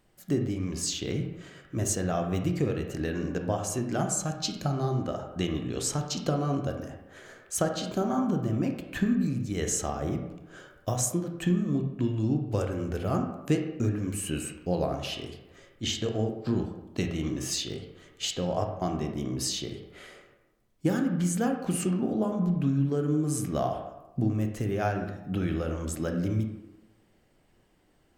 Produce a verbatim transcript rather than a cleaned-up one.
dediğimiz şey mesela Vedik öğretilerinde bahsedilen Satchitananda deniliyor. Satchitananda ne? Satchitananda demek tüm bilgiye sahip, aslında tüm mutluluğu barındıran ve ölümsüz olan şey. İşte o ruh dediğimiz şey. İşte o Atman dediğimiz şey. Yani bizler kusurlu olan bu duyularımızla, bu materyal duyularımızla, limit